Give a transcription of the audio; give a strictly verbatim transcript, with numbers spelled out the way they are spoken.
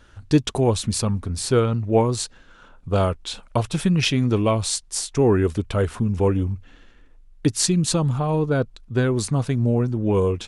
did cause me some concern was that after finishing the last story of the Typhoon volume, it seemed somehow that there was nothing more in the world